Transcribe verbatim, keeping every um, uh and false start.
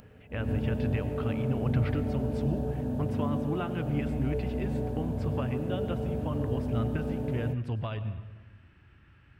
Er sicherte der Ukraine Unterstützung zu, und zwar so lange, wie es nötig ist, um zu verhindern, dass sie von Russland besiegt werden, so Biden.